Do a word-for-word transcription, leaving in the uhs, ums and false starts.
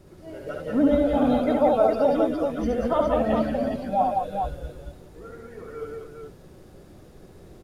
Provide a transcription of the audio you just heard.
Vous n'avez pas été pour votre vie, je tremble.